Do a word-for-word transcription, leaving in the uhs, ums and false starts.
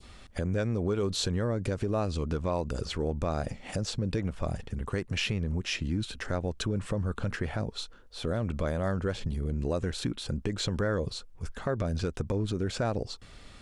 And then the widowed Senora Gavilazo de Valdez rolled by, handsome and dignified, in a great machine in which she used to travel to and from her country house, surrounded by an armed retinue in leather suits and big sombreros, with carbines at the bows of their saddles.